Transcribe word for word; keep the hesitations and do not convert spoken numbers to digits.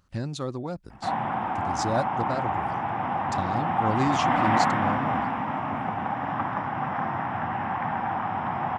Hens are the weapons to gazette the battleground. Time early as you please tomorrow morning.